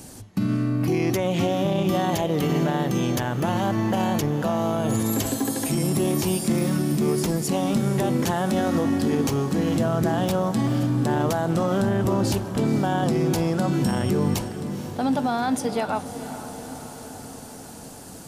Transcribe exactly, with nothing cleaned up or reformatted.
그대 해야 할 일 많이 남았다는 걸. 그대 지금 무슨 생각하며 노트북을 여나요? 나와 놀고 싶은 마음은 없나요? Teman-teman, sejak aku